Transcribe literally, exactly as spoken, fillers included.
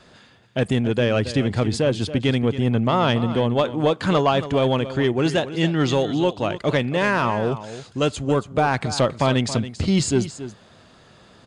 at the end of the day, like Stephen Covey says, just beginning with the end in mind and going, what, what kind of life do I want to create? What does that end result look like? Okay, now let's work back and start finding some pieces